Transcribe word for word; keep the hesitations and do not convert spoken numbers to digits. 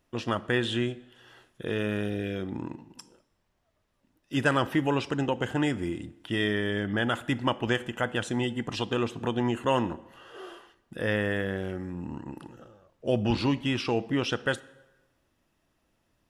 να παίζει. Ε, ήταν αμφίβολος πριν το παιχνίδι και με ένα χτύπημα που δέχτηκε κάποια στιγμή εκεί προς το τέλος του πρώτου ημιχρόνου. Ε, ο Μπουζούκης, ο οποίος επέστρεψε